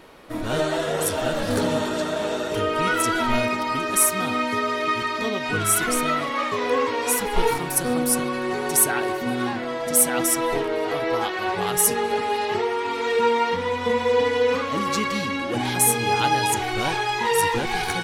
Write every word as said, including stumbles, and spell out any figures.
فزفات الخارج تنفيذ زفات بالأسماء للطلب والاستفسار صفر خمسة خمسة تسعة اثنان تسعة صفر أربعة أربعة ستة. الجديد والحصري على زفات زفات الخارج.